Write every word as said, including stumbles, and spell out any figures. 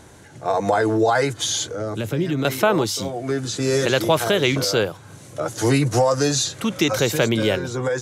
La famille de ma femme aussi. Elle a trois frères et une sœur. Tout est très familial.